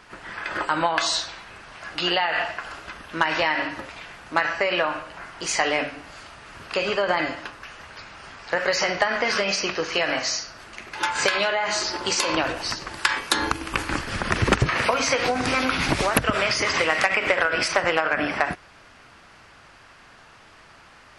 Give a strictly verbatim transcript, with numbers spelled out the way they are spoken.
Amós, Gilad, Mayán, Marcelo y Salem. Querido Dani, representantes de instituciones, señoras y señores, hoy se cumplen cuatro meses del ataque terrorista de la organización.